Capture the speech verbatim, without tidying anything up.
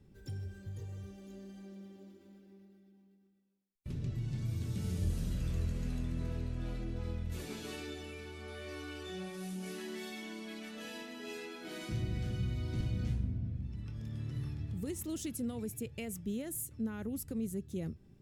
Вы слушаете новости эс би эс на русском языке.